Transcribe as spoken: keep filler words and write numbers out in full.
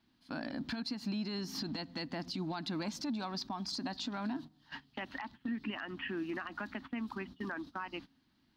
uh, protest leaders that, that, that you want arrested. Your response to that, Sharona? That's absolutely untrue. You know, I got that same question on Friday